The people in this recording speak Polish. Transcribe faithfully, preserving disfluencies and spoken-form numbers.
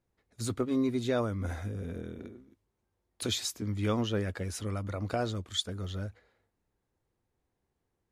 Zupełnie nie wiedziałem, co się z tym wiąże, jaka jest rola bramkarza, oprócz tego, że